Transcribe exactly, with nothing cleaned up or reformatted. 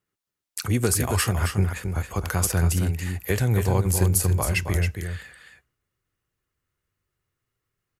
wie wir es ja auch schon hatten bei Podcastern, die Eltern geworden sind zum Beispiel.